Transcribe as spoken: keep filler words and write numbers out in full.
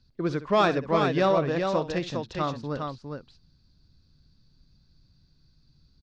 It was a cry that brought a yell of exultation to Tom's lips.